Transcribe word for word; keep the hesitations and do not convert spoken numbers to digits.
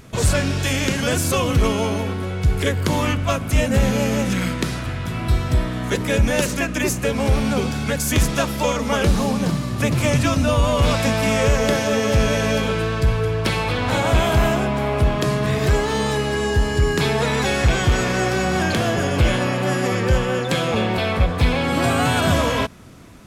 Sentirme solo, ¿qué culpa tiene de que en este triste mundo no exista forma alguna de que yo no te quiera?